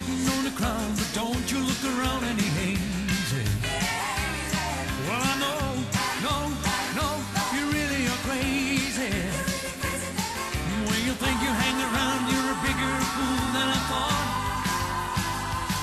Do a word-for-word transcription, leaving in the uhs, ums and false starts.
On the crown, but don't you look around any hazy. Well, I know, no, no, you really are crazy. When you think you hang around, you're a bigger fool than I thought.